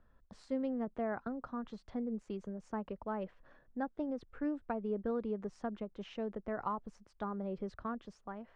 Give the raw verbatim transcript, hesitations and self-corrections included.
Assuming that there are unconscious tendencies in the psychic life, nothing is proved by the ability of the subject to show that their opposites dominate his conscious life.